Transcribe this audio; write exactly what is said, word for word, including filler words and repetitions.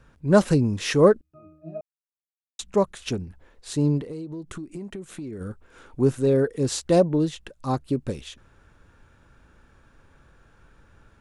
Nothing short of destruction seemed able to interfere with their established occupation.